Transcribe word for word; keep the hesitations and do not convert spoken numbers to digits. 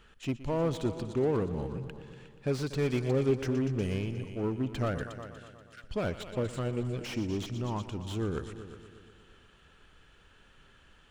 She paused at the door a moment, hesitating whether to remain or retire, perplexed by finding that she was not observed.